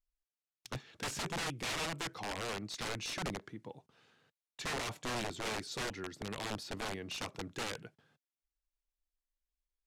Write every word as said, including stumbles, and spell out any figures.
They simply got out of their car and started shooting at people. Two off-duty Israeli soldiers and an armed civilian shot them dead.